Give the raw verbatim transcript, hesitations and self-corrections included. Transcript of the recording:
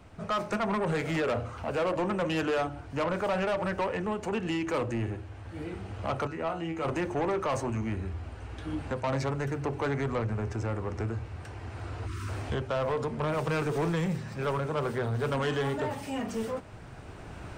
ਘਰ ਤੇ ਨਾ ਆਪਣੇ ਕੋਲ ਹੈਗੀ ਯਾਰ ਆ ਜਿਆਦਾ ਦੋਨੇ ਨਵੀਆਂ ਲਿਆ ਜਾਂ ਆਪਣੇ ਘਰਾਂ ਜਿਹੜਾ ਆਪਣੇ ਇਹਨੂੰ ਥੋੜੀ ਲੀਕ ਕਰਦੀ ਇਹ ਆ ਕੱਲੀ ਆ ਲੀਕ ਕਰਦੀ ਖੋਲ ਕੇ ਕਾਸ ਹੋ ਜੂਗੀ ਇਹ ਤੇ ਪਾਣੀ ਛੱਡ ਦੇ ਕੇ ਤੁਪਕਾ ਜਿਹਾ ਲੱਗ ਜਾਂਦਾ ਇੱਥੇ ਸਾਈਡ ਪਰ ਤੇ ਇਹ ਪੈਪ ਆਪਣੇ ਆਪਣੇ ਵਾਲੇ ਖੋਲ ਨਹੀਂ ਜਿਹੜਾ ਆਪਣੇ ਘਰ ਲੱਗਿਆ ਜਾਂ ਨਵਾਂ ਹੀ ਲਿਆ